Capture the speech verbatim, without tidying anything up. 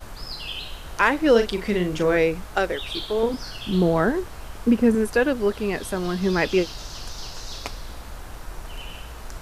I feel like you could enjoy other people more, because instead of looking at someone who might be